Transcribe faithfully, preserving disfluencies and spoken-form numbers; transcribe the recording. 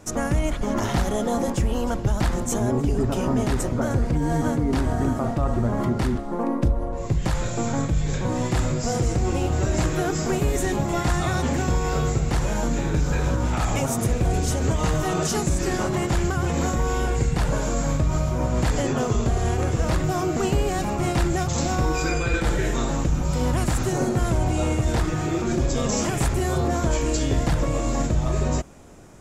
Tonight I had another dream about the time you came into my life. But the reason why I'm gone is to let you know that you're still in my heart. And no matter how long we have been apart, that I still love you. I still love you.